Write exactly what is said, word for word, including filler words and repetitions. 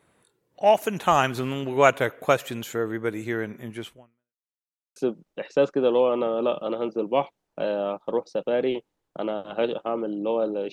Oftentimes, and we'll go out to questions for everybody here in, in just one. إحساس كده اللي هو أنا لا أنا هنزل بحر هروح سفاري أنا هعمل اللي هو